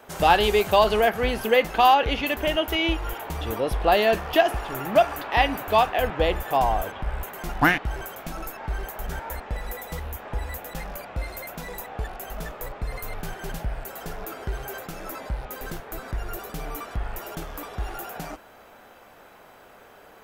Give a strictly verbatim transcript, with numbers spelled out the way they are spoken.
Funny because the referee's red card issued a penalty to this player, just ripped and got a red card.